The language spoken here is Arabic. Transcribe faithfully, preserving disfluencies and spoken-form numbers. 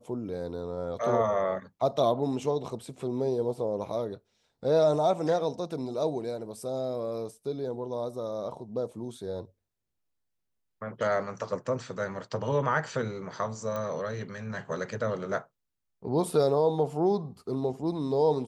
فل يعني انا يعتبر اه. حتى العربون مش واخده خمسين في المية مثلا ولا حاجه. هي انا عارف ان هي غلطتي من الاول يعني، بس انا ستيل يعني برضه عايز اخد بقى فلوس يعني. ما انت ما انت غلطان في دايمر. طب هو معاك في المحافظة قريب منك ولا كده ولا لا؟ بص يعني هو المفروض المفروض ان هو من